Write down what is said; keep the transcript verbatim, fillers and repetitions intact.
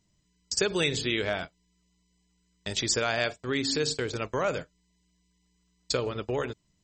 siblings do you have? And she said, I have three sisters and a brother. So when the board